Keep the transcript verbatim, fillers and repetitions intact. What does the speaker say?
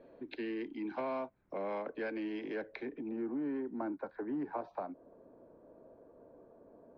که اینها یعنی یک نیروی منطقوی هستند.